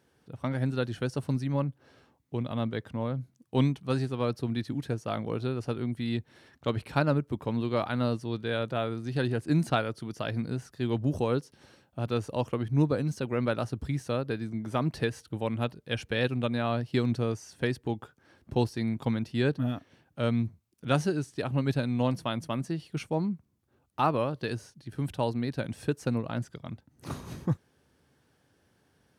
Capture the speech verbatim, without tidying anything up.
Der Franka Henselt, die Schwester von Simon und Annabel Knoll. Und was ich jetzt aber zum D T U-Test sagen wollte, das hat irgendwie, glaube ich, keiner mitbekommen. Sogar einer, so der da sicherlich als Insider zu bezeichnen ist, Gregor Buchholz, hat das auch, glaube ich, nur bei Instagram bei Lasse Priester, der diesen Gesamttest gewonnen hat, erspäht und dann ja hier unter das Facebook-Posting kommentiert. Ja. Ähm, Lasse ist die achthundert Meter in neun zweiundzwanzig geschwommen, aber der ist die fünftausend Meter in vierzehn null eins gerannt.